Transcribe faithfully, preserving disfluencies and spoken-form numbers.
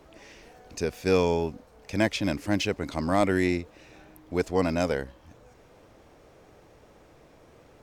to feel connection and friendship and camaraderie with one another.